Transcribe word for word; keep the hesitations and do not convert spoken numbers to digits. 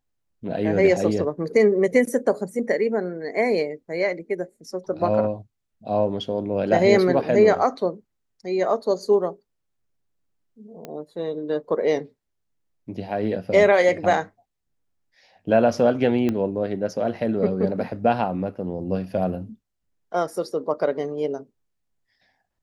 ايوه دي هي سورة حقيقة. البقرة مئتين مئتين وستة وخمسين تقريبا آية، تهيألي كده في سورة البقرة. اه اه ما شاء الله، لا هي فهي صورة من هي حلوة. أطول هي أطول سورة آه، في القرآن. دي حقيقة إيه فعلا، رأيك دي حقيقة. بقى؟ لا لا، سؤال جميل والله، ده سؤال حلو قوي، انا بحبها عامة والله فعلا. اه، سورة البقرة جميلة.